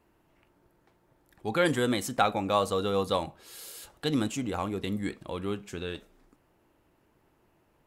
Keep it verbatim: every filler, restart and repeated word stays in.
我个人觉得每次打广告的时候，就有种跟你们距离好像有点远，我就觉得